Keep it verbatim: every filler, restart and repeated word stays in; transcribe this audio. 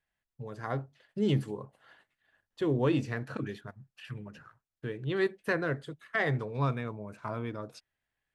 抹茶腻住。就我以前特别喜欢吃抹茶，对，因为在那儿就太浓了，那个抹茶的味道。